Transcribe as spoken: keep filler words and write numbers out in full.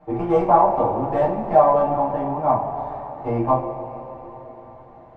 Cái giấy báo tử đến cho bên công ty Nguyễn Ngọc thì công